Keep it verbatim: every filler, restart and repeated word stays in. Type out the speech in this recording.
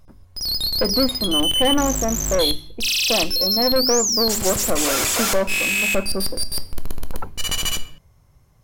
Additional canals and bays extend a navigable waterway to Boston, Massachusetts.